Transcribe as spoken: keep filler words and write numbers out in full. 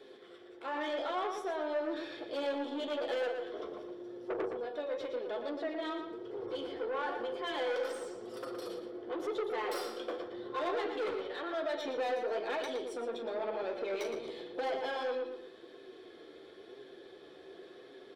I also am heating up some leftover chicken dumplings right now because I'm such a fatty. I'm on my period. I don't know about you guys, but like I eat so much more when I'm on my period. But um,